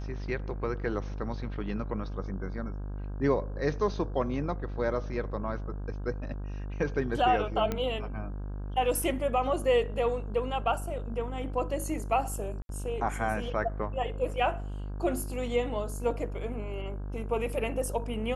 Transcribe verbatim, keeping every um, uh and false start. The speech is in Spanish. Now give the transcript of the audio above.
Sí, es cierto, puede que las estemos influyendo con nuestras intenciones. Digo, esto suponiendo que fuera cierto, ¿no? Este, este, esta Claro, investigación. también. Ajá. Claro, siempre vamos de, de, un- de una base, de una hipótesis base. Sí, sí, Ajá, sí. exacto. Y ahí pues ya construyemos lo que, mm, tipo diferentes opiniones.